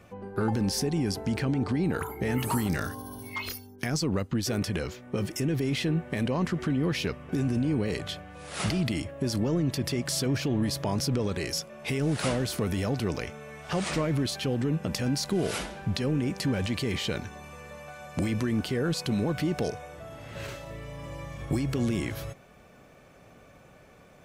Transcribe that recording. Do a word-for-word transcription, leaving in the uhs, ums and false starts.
Urban City is becoming greener and greener. As a representative of innovation and entrepreneurship in the new age, Didi is willing to take social responsibilities, hail cars for the elderly, help drivers' children attend school, donate to education. We bring cares to more people. We believe.